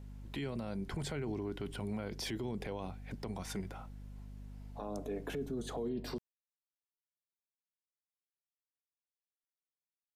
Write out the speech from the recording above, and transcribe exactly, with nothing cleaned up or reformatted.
뛰어난 통찰력으로 그래도 정말 즐거운 대화했던 것 같습니다. 아, 네. 그래도 저희 두